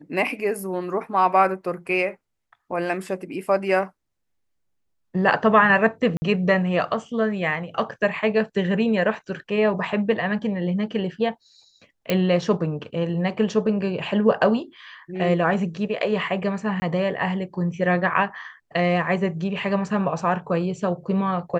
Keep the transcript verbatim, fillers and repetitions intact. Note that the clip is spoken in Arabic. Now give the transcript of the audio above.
نحجز ونروح مع بعض تركيا، ولا مش هتبقي فاضية؟ لا طبعا ارتب جدا، هي اصلا يعني اكتر حاجه بتغريني اروح تركيا، وبحب الاماكن اللي هناك اللي فيها الشوبينج. هناك الشوبينج حلوة قوي. آه، مم. لو عايزة تجيبي أي حاجة مثلا هدايا لأهلك وانتي راجعة، آه، عايزة تجيبي حاجة مثلا بأسعار كويسة وقيمة